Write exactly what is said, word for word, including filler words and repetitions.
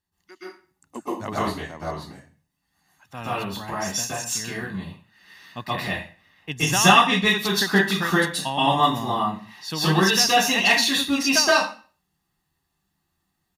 Oh, that was, that was me. That was me. I thought, I thought it was Bryce. Bryce. That, that scared me. Okay. okay. It's, it's Zombie Bigfoot's Cryptic Crypt all month long. So we're, so we're discussing, discussing extra spooky stuff. stuff.